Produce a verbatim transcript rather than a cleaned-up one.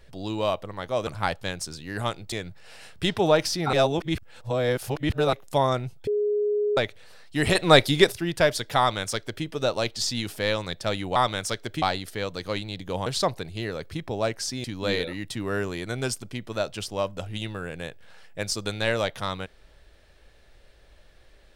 blew up, and I'm like, oh, then high fences, you're hunting in. People like seeing yeah, look be like fun. Like you're hitting, like you get three types of comments, like the people that like to see you fail and they tell you comments, like the people why you failed, like, oh, you need to go home. There's something here. Like people like seeing you too late yeah. or you're too early. And then there's the people that just love the humor in it. And so then they're like comment.